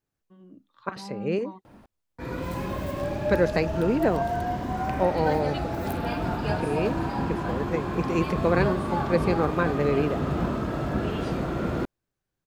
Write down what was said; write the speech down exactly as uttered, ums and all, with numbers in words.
Ah, sí. Pero está incluido. O, o... ¿Qué? Qué fuerte. Y te, y te cobran un precio normal de bebida.